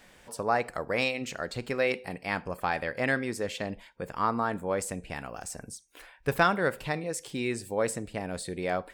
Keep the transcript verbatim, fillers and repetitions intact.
to like, arrange, articulate, and amplify their inner musician with online voice and piano lessons. The founder of Kenya's Keys Voice and Piano Studio